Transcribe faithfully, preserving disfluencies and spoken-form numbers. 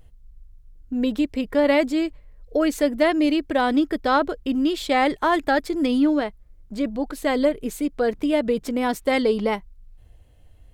मिगी फिकर ऐ जे होई सकदा ऐ मेरी परानी कताब इन्नी शैल हालता च नेईं होऐ जे बुकसैल्लर इस्सी परतियै बेचने आस्तै लेई लै।